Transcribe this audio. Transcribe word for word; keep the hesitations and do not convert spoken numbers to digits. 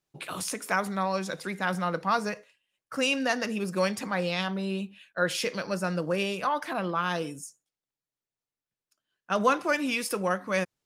oh, six thousand dollars, a three thousand dollars deposit, claimed then that he was going to Miami or a shipment was on the way, all kind of lies. At one point, he used to work with